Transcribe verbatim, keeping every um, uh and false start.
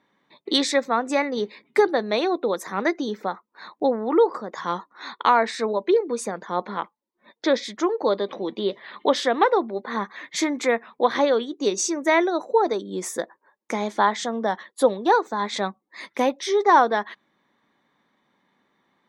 一是房间里根本没有躲藏的地方，我无路可逃；二是我并不想逃跑。这是中国的土地，我什么都不怕，甚至我还有一点幸灾乐祸的意思。该发生的总要发生，该知道的